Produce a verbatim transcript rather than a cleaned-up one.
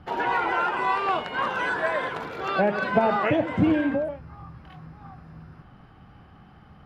That's about fifteen boys.